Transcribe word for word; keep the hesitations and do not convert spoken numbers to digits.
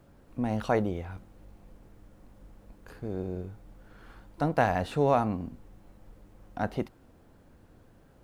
ไม่ค่อยดีครับคือตั้งแต่ช่วงอาทิตย์